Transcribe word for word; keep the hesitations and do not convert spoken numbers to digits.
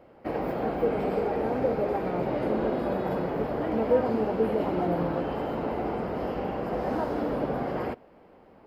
Una vera meraviglia della